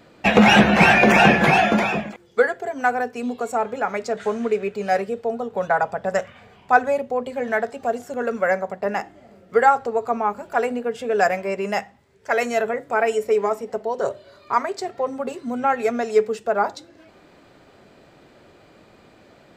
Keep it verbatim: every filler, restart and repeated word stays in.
விழுப்புரம் நகர திமுக சார்பில் அமைச்சர் பொன்முடி வீட்டின் அருகே பொங்கல் கொண்டாடப்பட்டது. பல்வேறு போட்டிகள் நடத்தி பரிசுகளும் வழங்கப்பட்டன. விழா துவக்கமாக கலை நிகழ்ச்சிகள் அரங்கேறின. கலைஞர்கள் பறை இசை வாசித்த போது அமைச்சர் பொன்முடி, முன்னாள் எம்எல்ஏ புஷ்பராஜ்,